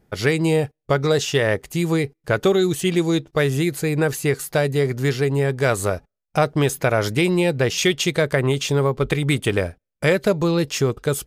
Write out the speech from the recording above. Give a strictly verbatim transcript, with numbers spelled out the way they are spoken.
торможения, поглощая активы, которые усиливают позиции на всех стадиях движения газа, от месторождения до счетчика конечного потребителя. Это было четко